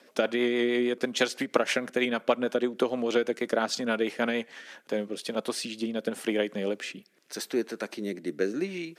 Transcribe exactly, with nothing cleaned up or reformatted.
Tady je ten čerstvý prašan, který napadne tady u toho moře, tak je krásně nadejchaný. Ten prostě na to sjíždění, na ten freeride nejlepší. Cestujete taky někdy bez lyží?